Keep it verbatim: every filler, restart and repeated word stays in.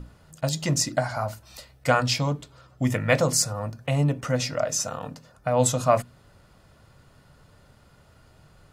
As you can see, I have gunshot with a metal sound and a pressurized sound. I also have